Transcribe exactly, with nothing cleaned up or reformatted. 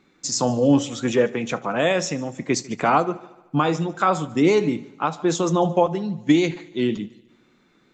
se são monstros que de repente aparecem, não fica explicado, mas no caso dele, as pessoas não podem ver ele.